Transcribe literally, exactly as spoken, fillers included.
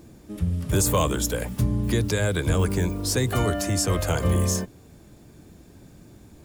This Father's Day, get Dad an elegant Seiko or Tissot timepiece.